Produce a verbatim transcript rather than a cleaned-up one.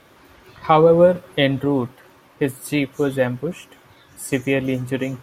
However, en route, his jeep was ambushed, severely injuring him.